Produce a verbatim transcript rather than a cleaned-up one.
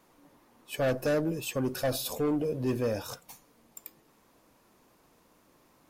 Sur la table, sur les traces rondes des verres.